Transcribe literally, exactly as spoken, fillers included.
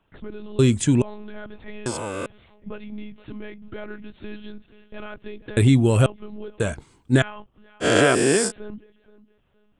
been in the league too long to have his hands on it, but he needs to make better decisions, and I think that he will help him with that. Now,